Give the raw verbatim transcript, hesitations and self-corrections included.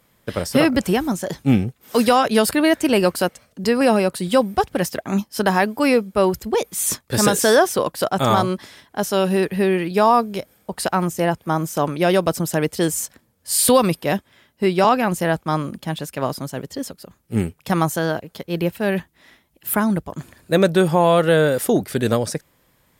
Hur beter man sig? Mm. Och jag, jag skulle vilja tillägga också att du och jag har ju också jobbat på restaurang. Så det här går ju both ways. Precis. Kan man säga så också? Att ja. man, alltså hur, hur jag också anser att man som... Jag har jobbat som servitris så mycket. Hur jag anser att man kanske ska vara som servitris också. Mm. Kan man säga, är det för frowned upon? Nej, men du har uh, fog för dina åsikter.